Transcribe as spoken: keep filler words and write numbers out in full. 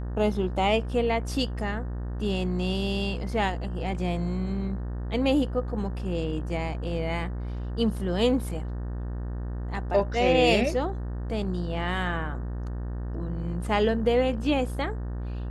Resulta de que la chica tiene, o sea, eh, allá en, en México como que ella era influencer. Aparte de Ok. eso, tenía un salón de belleza